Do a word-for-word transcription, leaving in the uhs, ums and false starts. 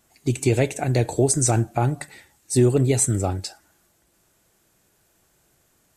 Liegt direkt an der großen Sandbank Sören-Jessen-Sand.